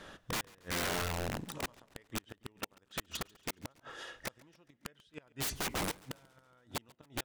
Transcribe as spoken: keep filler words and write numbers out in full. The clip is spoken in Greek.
ε, μας απέκλεισε και ούτω καθεξής, ιστορίες κλπ. Θα θυμίσω ότι πέρσι αντίστοιχη κουβέντα γινόταν για